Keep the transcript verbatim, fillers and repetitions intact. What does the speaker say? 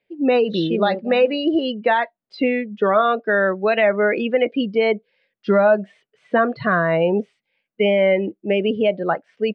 Maybe. She like maybe he got too drunk or whatever. Even if he did drugs sometimes, then maybe he had to like sleep